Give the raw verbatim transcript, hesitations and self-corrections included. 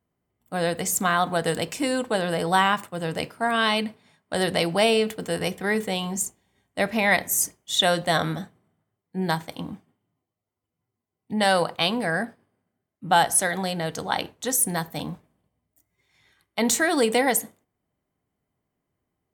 Whether they smiled, whether they cooed, whether they laughed, whether they cried, whether they waved, whether they threw things, their parents showed them nothing. No anger, but certainly no delight, just nothing. And truly, there is